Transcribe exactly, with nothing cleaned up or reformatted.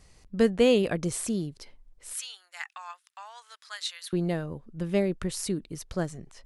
But they are deceived, seeing that of all the pleasures we know, the very pursuit is pleasant.